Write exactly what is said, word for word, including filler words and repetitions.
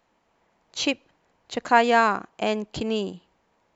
Chip Jakayla and Kinley